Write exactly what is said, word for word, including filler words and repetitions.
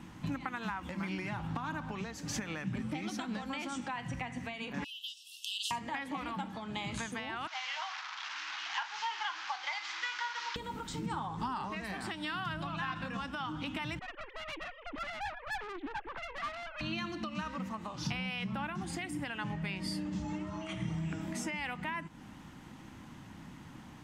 Να επαναλάβουμε. Εμιλία, πάρα πολλές celebrities. Θέλω τα κονέ σου, κάτσε, κάτσε περίπου. Θέλω τα κονέ σου. Βεβαίως. Θέλω, αφού θέλετε να μου παντρέψετε, κάντε μου και ένα προξενιό. Α, θες προξενιό, εγώ αγάπη μου, εδώ. Η καλύτερη. Εμιλία μου, το λάμπρο θα δώσω. Ε, τώρα όμως ξέρεις τι θέλω να μου πεις. Ξέρω κάτι.